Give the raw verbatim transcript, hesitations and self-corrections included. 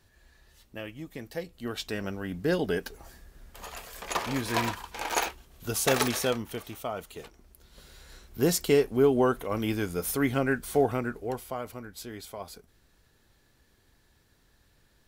Now you can take your stem and rebuild it using the seventy-seven fifty-five kit. This kit will work on either the three hundred, four hundred, or five hundred series faucet.